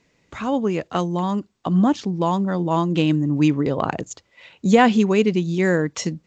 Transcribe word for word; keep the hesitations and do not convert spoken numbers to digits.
probably a long, a much longer, long game than we realized. Yeah, he waited a year to